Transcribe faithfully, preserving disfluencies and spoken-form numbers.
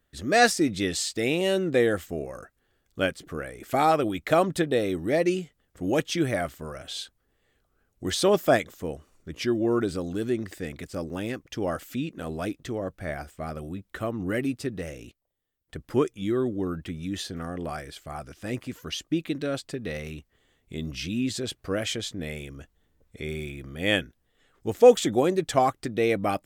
His messages stand therefore. Let's pray. Father, we come today ready for what you have for us. We're so thankful that your word is a living thing. It's a lamp to our feet and a light to our path. Father, we come ready today to put your word to use in our lives. Father, thank you for speaking to us today. In Jesus' precious name, amen. Well, folks, are going to talk today about